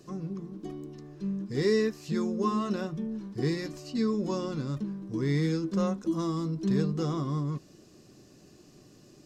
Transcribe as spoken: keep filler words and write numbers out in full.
If you wanna, if you wanna, we'll talk until dawn.